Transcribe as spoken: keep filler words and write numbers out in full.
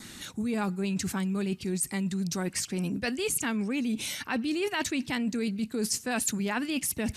we are going to find molecules and do drug screening. But this time, really, I believe that we can do it because first, we have the expertise